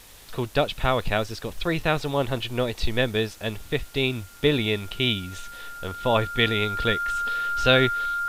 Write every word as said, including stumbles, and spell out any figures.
It's called Dutch Power Cows. It's got three thousand one hundred ninety-two members and fifteen billion keys and five billion clicks. So